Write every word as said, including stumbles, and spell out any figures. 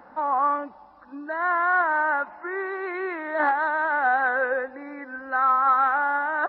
فيها للعالمين